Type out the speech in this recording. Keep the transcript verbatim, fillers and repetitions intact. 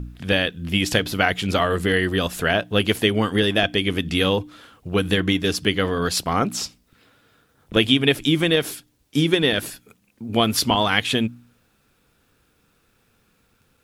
that these types of actions are a very real threat? Like, if they weren't really that big of a deal, would there be this big of a response? Like, even if even if even if one small action